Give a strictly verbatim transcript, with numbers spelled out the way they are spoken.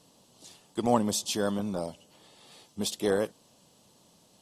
Good morning, Mister Chairman, uh, Mister Garrett.